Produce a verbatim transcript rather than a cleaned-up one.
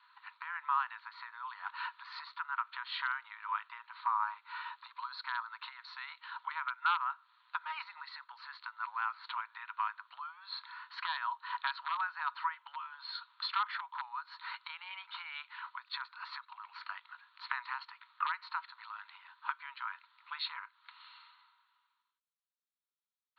And bear in mind, as I said earlier, the system that I've just shown you to identify the blue scale in the key of C, we have another amazingly simple system that allows us to identify the blues scale as well as our three blues structural chords in any key with just a simple little statement. It's fantastic. Great stuff to be learned here. Hope you enjoy it. Please share it.